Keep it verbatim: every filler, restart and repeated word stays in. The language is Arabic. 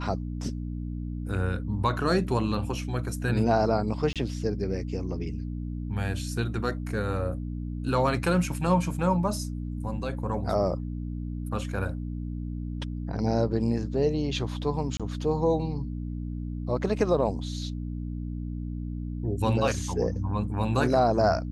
حط. آه باك رايت ولا نخش في مركز تاني؟ لا لا، نخش في السيرد باك، يلا بينا. ماشي سيرد باك. آه لو هنتكلم شفناهم شفناهم بس فان دايك وراموس بقى، اه، مفيهاش كلام. انا بالنسبه لي شفتهم شفتهم هو كده كده راموس. وفان دايك بس طبعا، فان فان دايك. لا لا،